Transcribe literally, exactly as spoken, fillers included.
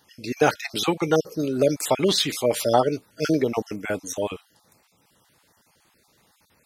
die nach dem sogenannten Lamfalussy-Verfahren angenommen werden soll.